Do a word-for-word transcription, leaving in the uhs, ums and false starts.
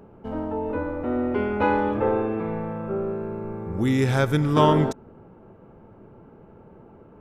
We haven't long